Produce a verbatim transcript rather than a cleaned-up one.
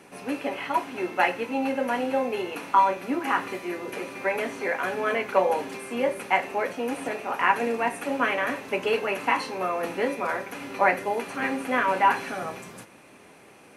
We can help you by giving you the money you'll need. All you have to do is bring us your unwanted gold. See us at fourteen Central Avenue West in Minot, the Gateway Fashion Mall in Bismarck, or at gold times now dot com.